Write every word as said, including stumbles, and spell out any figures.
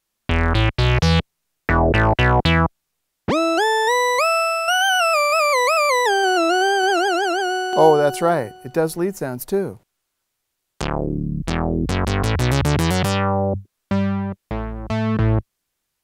Oh, that's right. It does lead sounds too.